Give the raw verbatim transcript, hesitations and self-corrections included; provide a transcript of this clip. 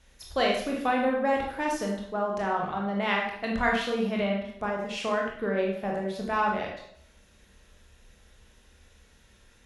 place, we find a red crescent well down on the neck and partially hidden by the short gray feathers about it.